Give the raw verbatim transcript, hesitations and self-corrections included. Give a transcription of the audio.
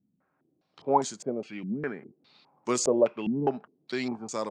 points to Tennessee winning. But it's so like the little things inside of